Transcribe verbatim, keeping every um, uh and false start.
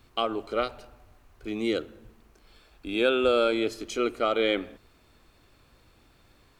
a lucrat prin El. El este Cel care